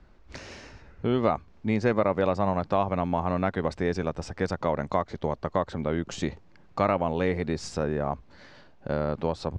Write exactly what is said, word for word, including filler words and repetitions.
Hyvä. Niin sen verran vielä sanon, että Ahvenanmaahan on näkyvästi esillä tässä kesäkauden kaksituhattakaksikymmentäyksi Karavan lehdissä ja ö, tuossa